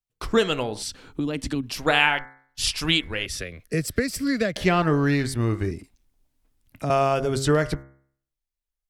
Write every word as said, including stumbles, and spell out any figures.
criminals who like to go drag street racing. It's basically that Keanu Reeves movie uh, that was directed